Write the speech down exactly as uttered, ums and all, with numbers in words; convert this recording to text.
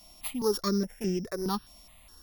she was on the feed enough